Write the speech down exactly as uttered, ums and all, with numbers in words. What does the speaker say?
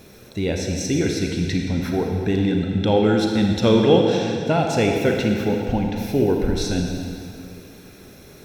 The S E C are seeking two point four billion dollars in total. That's a thirteen point four percent